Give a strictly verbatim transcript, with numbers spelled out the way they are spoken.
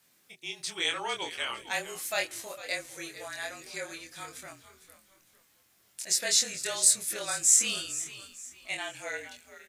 into Anne Arundel County. I will fight for everyone. I don't care where you come from. Especially those who feel unseen and unheard.